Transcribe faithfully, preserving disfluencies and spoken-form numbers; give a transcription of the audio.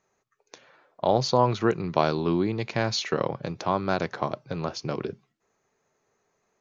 All songs written by Louis Nicastro and Tom Maddicott unless noted.